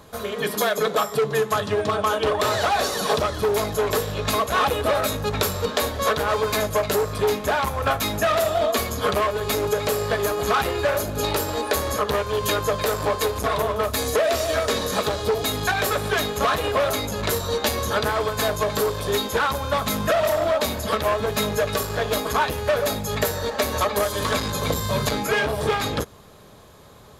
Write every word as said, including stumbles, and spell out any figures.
This Bible got to be my human manual. Hey, I got to want to read my Bible, and I will never put it down. No, and all of you that think I am hiding, I'm running out of the fucking town. Hey, I got to everything Bible, and I will never put it down. No, and all of you that think I am hiding, I'm running out of the town.